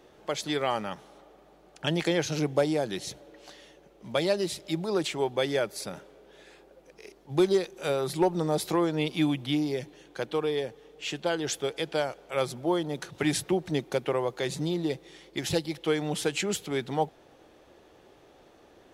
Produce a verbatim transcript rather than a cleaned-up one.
пошли рано. Они, конечно же, боялись. Боялись, и было чего бояться. Были э, злобно настроенные иудеи, которые считали, что это разбойник, преступник, которого казнили, и всякий, кто ему сочувствует, мог